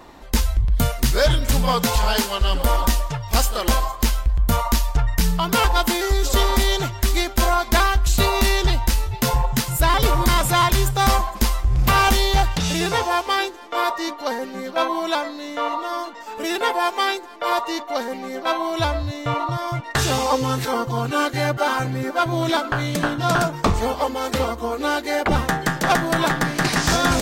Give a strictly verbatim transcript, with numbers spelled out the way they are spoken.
Very mtumba ukichai mwanamba Hasta la Omega Vision Gi production Salina Salista Maria Never mind Ati kweni babula mina Never mind Ati kweni babula mina So man choko na ge bani babula mina So man choko na ge bani babula mina